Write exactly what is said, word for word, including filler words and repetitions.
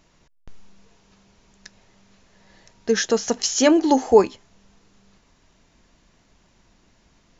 ты что совсем глухой